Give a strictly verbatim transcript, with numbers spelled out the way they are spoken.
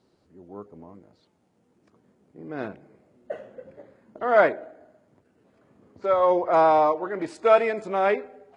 your work among us. Amen. All right. So uh, we're going to be studying tonight